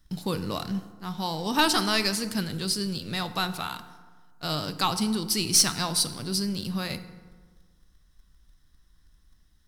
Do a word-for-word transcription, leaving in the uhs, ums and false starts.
混乱。然后我还有想到一个是可能就是你没有办法呃搞清楚自己想要什么，就是你会